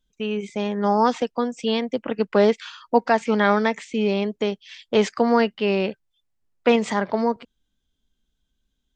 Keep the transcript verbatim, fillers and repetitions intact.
Sí, dice, no, sé consciente porque puedes ocasionar un accidente. Es como de que pensar como que